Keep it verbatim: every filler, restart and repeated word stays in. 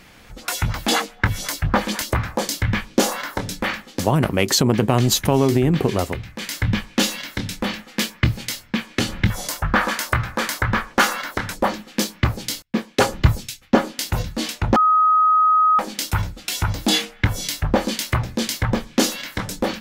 Why not make some of the bands follow the input level?